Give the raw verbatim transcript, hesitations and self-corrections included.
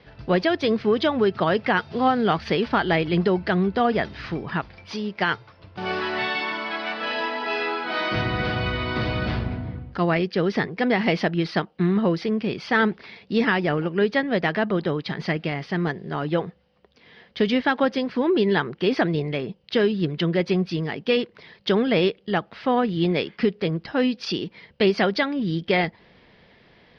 維州政府將會改革安樂死法例，令到更多人符合資格。各位早晨，今日係十月十五號星期三，以下由陸女珍為大家報道詳細嘅新聞內容。隨住法國政府面臨幾十年嚟最嚴重嘅政治危機，總理勒科爾尼決定推遲備受爭議嘅